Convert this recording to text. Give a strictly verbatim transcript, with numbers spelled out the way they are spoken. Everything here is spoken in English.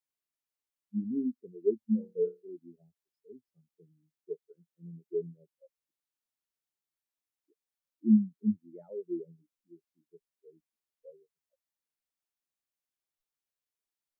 unique and original, therefore you have to say something different. And in a game like that, in, in reality, only two or three different ways you can play it.